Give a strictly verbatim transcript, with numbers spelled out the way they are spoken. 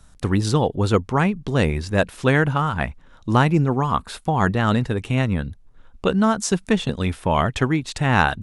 The result was a bright blaze that flared high, lighting the rocks far down into the canyon, but not sufficiently far to reach Tad.